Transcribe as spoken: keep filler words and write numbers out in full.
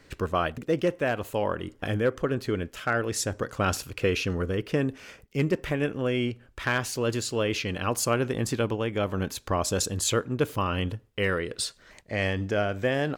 to provide. They get that authority, and they're put into an entirely separate classification where they can independently pass legislation outside of the N C double A governance process in certain defined areas. And uh, then